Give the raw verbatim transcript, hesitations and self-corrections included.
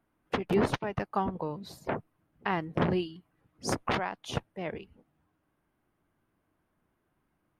Produced by The Congos and Lee "Scratch" Perry.